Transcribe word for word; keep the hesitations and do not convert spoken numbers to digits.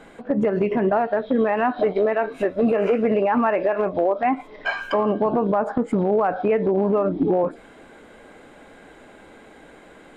फिर जल्दी ठंडा होता है, फिर मैं ना फ्रिज में रख देती हूँ जल्दी। बिल्लियाँ हमारे घर में बहुत हैं तो उनको तो बस खुशबू आती है दूध और गोश्त।